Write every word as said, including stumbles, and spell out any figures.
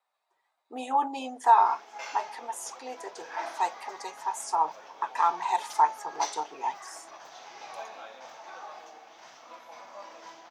Mi wn i'n dda mae cymysglyd ydy pethau cymdeithasol ac amherffaith o wladwriaeth.